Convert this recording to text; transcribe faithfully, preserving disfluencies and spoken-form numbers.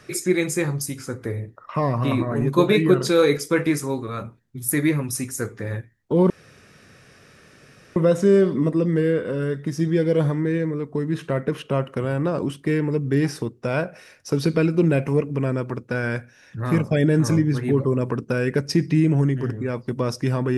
Experience से हम सीख सकते हैं हाँ हाँ कि हाँ, ये उनको तो है भी ही यार। कुछ एक्सपर्टीज होगा, उससे भी हम सीख सकते हैं। और वैसे मतलब मैं अ, किसी भी अगर हमें मतलब कोई भी स्टार्टअप स्टार्ट करना है ना, उसके मतलब बेस होता है। सबसे पहले तो नेटवर्क बनाना पड़ता है, हाँ फिर हाँ, फाइनेंशियली भी वही सपोर्ट बात। होना पड़ता है, एक अच्छी टीम होनी पड़ती हम्म। है आपके पास कि हाँ भाई